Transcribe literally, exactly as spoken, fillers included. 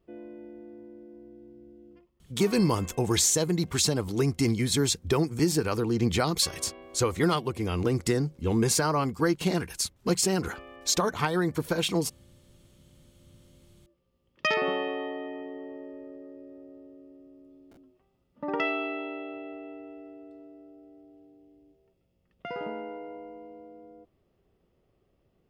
Given month, over seventy percent of LinkedIn users don't visit other leading job sites. So if you're not looking on LinkedIn, you'll miss out on great candidates like Sandra. Start hiring professionals.